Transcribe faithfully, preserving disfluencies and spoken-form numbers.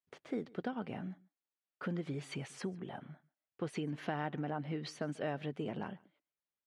tid på dagen kunde vi se solen på sin färd mellan husens övre delar.